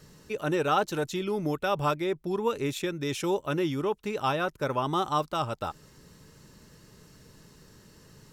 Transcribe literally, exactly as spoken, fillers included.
અને રાચરચીલું મોટાભાગે પૂર્વ એશિયન દેશો અને યુરોપથી આયાત કરવામાં આવતા હતા.